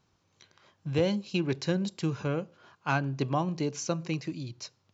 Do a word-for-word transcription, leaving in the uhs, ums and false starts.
Then he returned to her and demanded something to eat.